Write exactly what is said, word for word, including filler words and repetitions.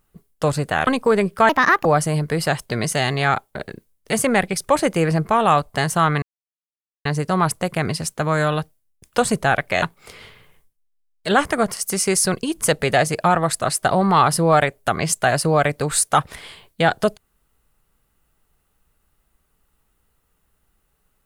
tosi tärkeää. Moni kuitenkin kaipaa apua siihen pysähtymiseen ja esimerkiksi positiivisen palautteen saaminen siitä omasta tekemisestä voi olla tosi tärkeää. Lähtökohtaisesti siis sun itse pitäisi arvostaa sitä omaa suorittamista ja suoritusta. Ja tot-